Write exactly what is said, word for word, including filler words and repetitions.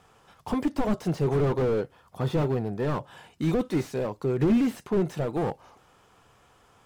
컴퓨터 같은 제고력을 과시하고 있는데요. 이것도 있어요. 그 릴리스 포인트라고